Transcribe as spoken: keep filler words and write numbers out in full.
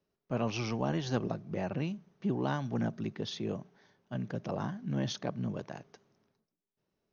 Per als usuaris de BlackBerry, piular amb una aplicació en català no és cap novetat.